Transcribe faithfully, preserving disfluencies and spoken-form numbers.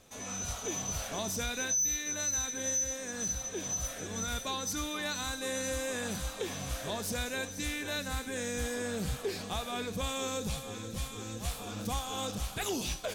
Oseretti le nabe, une bazouya ale. Oseretti le nabe, aval fad, fad. Begou,